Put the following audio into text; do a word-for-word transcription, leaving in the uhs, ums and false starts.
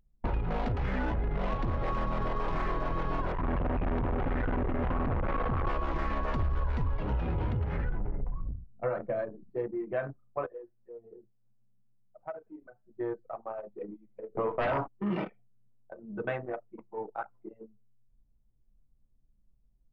All right, guys, it's J B again. What it is is I've had a few messages on my J B U K profile, and they're mainly of people asking